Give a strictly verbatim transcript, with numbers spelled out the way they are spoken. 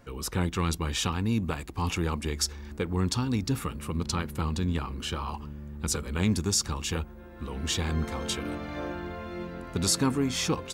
It was characterized by shiny, black pottery objects that were entirely different from the type found in Yangshao, and so they named this culture Longshan culture. The discovery shook